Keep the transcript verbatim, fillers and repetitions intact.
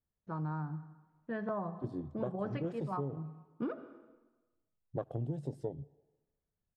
잖아. 그래서 그지? 뭔가 나 검도했었어. 멋있기도 하고. 응? 나 검도했었어.